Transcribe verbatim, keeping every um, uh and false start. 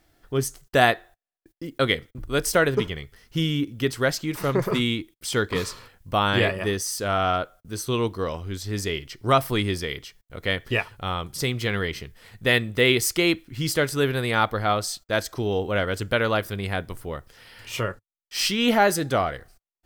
was that, okay, let's start at the beginning. He gets rescued from the circus by yeah, yeah. this uh, this little girl who's his age, roughly his age, okay? Yeah. Um, same generation. Then they escape. He starts living in the opera house. That's cool, whatever. That's a better life than he had before. Sure. She has a daughter.